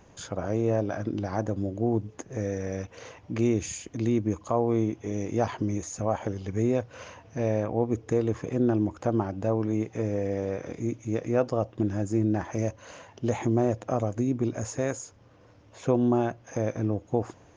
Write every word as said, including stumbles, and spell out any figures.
شرعية لأن لعدم وجود آه، جيش ليبي قوي آه، يحمي السواحل الليبية، آه، وبالتالي فإن المجتمع الدولي آه، ي- يضغط من هذه الناحية لحماية أراضيه بالأساس، ثم آه، الوقوف